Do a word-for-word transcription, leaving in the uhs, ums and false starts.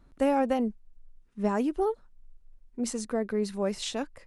They are then valuable? Missus Gregory's voice shook.